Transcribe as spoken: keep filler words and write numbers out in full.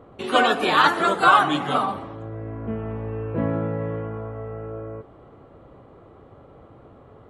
Piccolo teatro comico.